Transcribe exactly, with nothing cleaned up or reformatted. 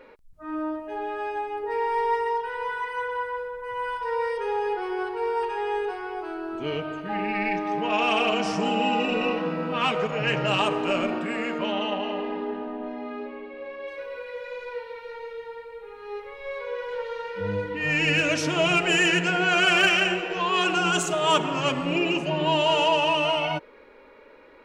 Depuis trois jours, malgré l'ardeur du vent, il cheminait dans le sable mouvant.